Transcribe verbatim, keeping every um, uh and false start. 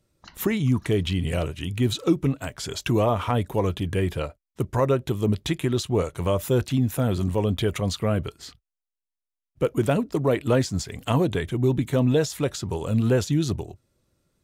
Free U K Genealogy gives open access to our high-quality data, the product of the meticulous work of our thirteen thousand volunteer transcribers. But without the right licensing, our data will become less flexible and less usable.